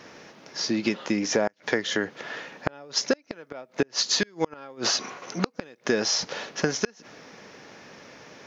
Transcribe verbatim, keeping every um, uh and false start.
so you get the exact picture. And I was thinking about this too when I was looking at this, since this